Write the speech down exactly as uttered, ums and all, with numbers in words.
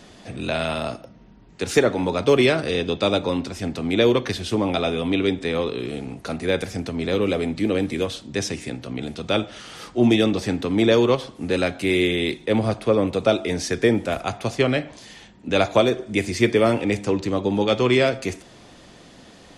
La tercera convocatoria, eh, dotada con trescientos mil euros, que se suman a la de dos mil veinte en cantidad de trescientos mil euros, y la veintiuno veintidós de seiscientos mil. En total, un millón doscientos mil euros, de la que hemos actuado en total en setenta actuaciones, de las cuales diecisiete van en esta última convocatoria, que